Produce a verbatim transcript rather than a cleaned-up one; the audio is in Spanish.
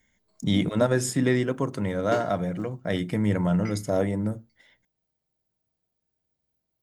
Y una vez sí le di la oportunidad a, a verlo, ahí que mi hermano lo estaba viendo.